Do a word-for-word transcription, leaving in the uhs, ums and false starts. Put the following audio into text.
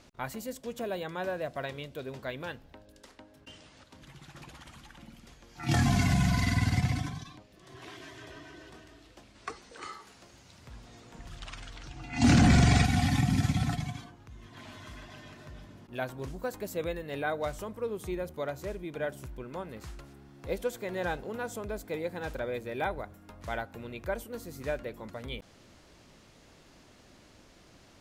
Así se escucha la llamada de apareamiento de un caimán. Las burbujas que se ven en el agua son producidas por hacer vibrar sus pulmones. Estos generan unas ondas que viajan a través del agua para comunicar su necesidad de compañía.